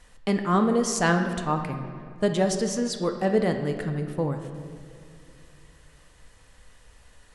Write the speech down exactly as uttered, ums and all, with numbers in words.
An ominous sound of talking. The justices were evidently coming forth.